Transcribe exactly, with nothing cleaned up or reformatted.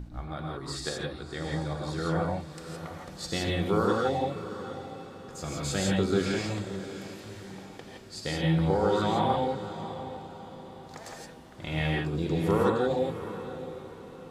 I'm not very steady, but there we go, zero. Standing vertical, it's on the same position. Standing horizontal, and needle vertical.